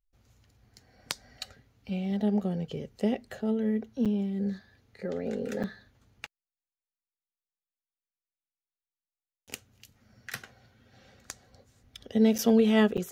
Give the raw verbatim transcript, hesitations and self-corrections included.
And I'm going to get that colored in green. The next one we have is